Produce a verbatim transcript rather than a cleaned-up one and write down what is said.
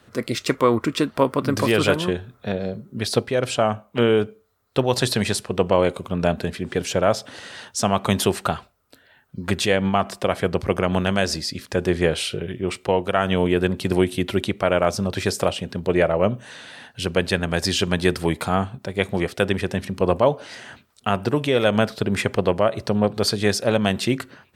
jakieś ciepłe uczucie po, po tym Dwie powtórzeniu? Dwie rzeczy. Wiesz co, pierwsza, to było coś, co mi się spodobało, jak oglądałem ten film pierwszy raz. Sama końcówka, gdzie Matt trafia do programu Nemesis i wtedy wiesz, już po graniu jedynki, dwójki i trójki parę razy, no to się strasznie tym podjarałem, że będzie Nemesis, że będzie dwójka. Tak jak mówię, wtedy mi się ten film podobał. A drugi element, który mi się podoba i to w zasadzie jest elemencik,